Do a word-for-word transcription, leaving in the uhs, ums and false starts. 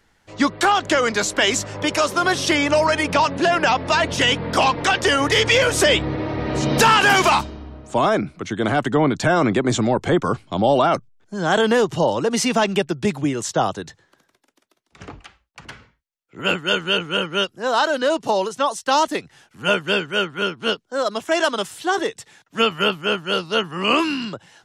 You can't go into space because the machine already got blown up by Jake Cock-a-Doodle Busey! Start over! Fine, but you're gonna have to go into town and get me some more paper. I'm all out. I don't know, Paul. Let me see if I can get the big wheel started. I don't know, Paul. It's not starting. I'm afraid I'm going to flood it.